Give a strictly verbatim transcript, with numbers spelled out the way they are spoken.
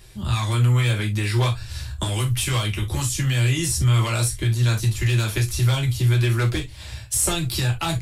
à renouer avec des joies en rupture avec le consumérisme. Voilà ce que dit l'intitulé d'un festival qui veut développer cinq actes